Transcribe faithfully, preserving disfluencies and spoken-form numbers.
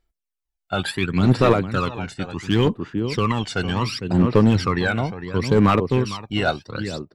Els firmants de l'acte de constitució són els senyors Antonio Soriano, José Martos i altres.